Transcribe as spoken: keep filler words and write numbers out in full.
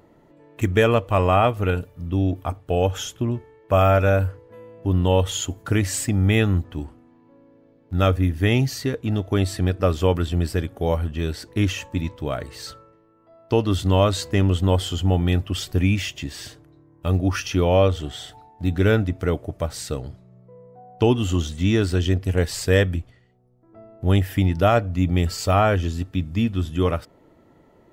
Que bela palavra do apóstolo para o nosso crescimento na vivência e no conhecimento das obras de misericórdias espirituais. Todos nós temos nossos momentos tristes, angustiosos, de grande preocupação. Todos os dias a gente recebe uma infinidade de mensagens e pedidos de oração